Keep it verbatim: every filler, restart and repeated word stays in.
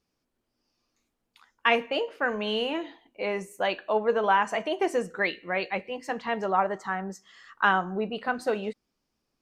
I think for me is like over the last, I think this is great, right? I think sometimes a lot of the times um, we become so used